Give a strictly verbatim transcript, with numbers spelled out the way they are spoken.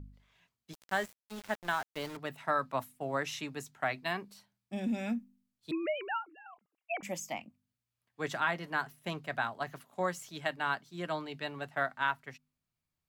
Because he had not been with her before she was pregnant. Mm-hmm. He may not know. Interesting. Which I did not think about. Like, of course, he had not. He had only been with her after she